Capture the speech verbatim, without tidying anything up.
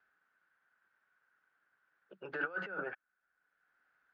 دلوقتي ما